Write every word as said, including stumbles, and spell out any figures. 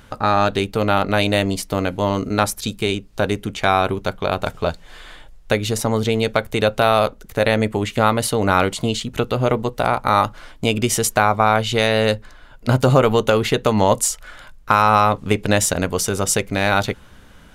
a dej to na, na jiné místo, nebo nastříkej tady tu čáru takhle a takhle. Takže samozřejmě pak ty data, které my používáme, jsou náročnější pro toho robota a někdy se stává, že na toho robota už je to moc a vypne se nebo se zasekne a řekne,